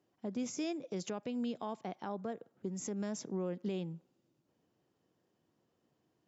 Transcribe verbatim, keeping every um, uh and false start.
Addisyn is dropping me off at Albert Winsemius Lane.